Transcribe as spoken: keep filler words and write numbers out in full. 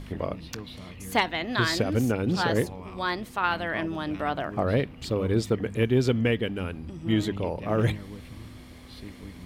About seven nuns. Seven nuns, plus right? one father and one brother. All right, so it is the it is a mega nun mm-hmm. musical. All right.